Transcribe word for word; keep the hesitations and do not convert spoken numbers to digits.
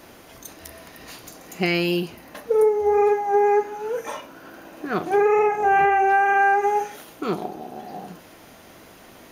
Hey. Oh. Oh.